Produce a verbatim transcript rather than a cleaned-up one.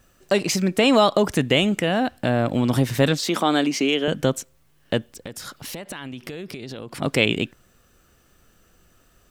Ik zit meteen wel ook te denken, uh, om het nog even verder te psychoanalyseren, dat het, het vette aan die keuken is ook van, oké, okay, ik